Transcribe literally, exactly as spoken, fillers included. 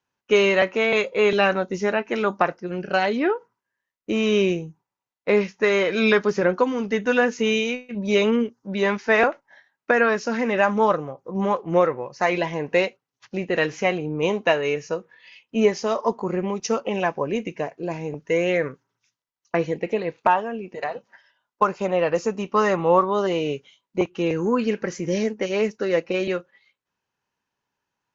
que era que eh, la noticia era que lo partió un rayo y este le pusieron como un título así bien, bien feo, pero eso genera mormo, mo- morbo, o sea, y la gente literal se alimenta de eso. Y eso ocurre mucho en la política. La gente, hay gente que le paga literal por generar ese tipo de morbo de, de que, uy, el presidente, esto y aquello.